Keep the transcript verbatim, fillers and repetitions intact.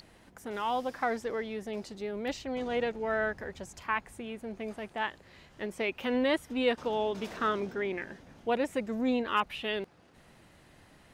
And all the cars that we're using to do mission related work or just taxis and things like that, and say, can this vehicle become greener? What is the green option?